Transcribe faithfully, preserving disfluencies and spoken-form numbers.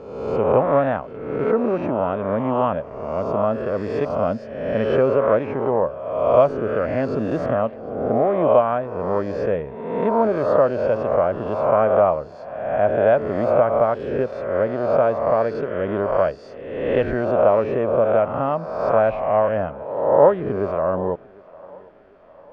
Don't run out. Determine what you want and when you want it. Once a month, every six months, and it shows up right at your door. Plus, with their handsome discount, the more you buy, the more you save. Give one of their starter sets a try for just five dollars. After that, the restock box ships regular-sized products at regular price. Get yours at dollar shave club dot com slash R M. Or you can visit R M World.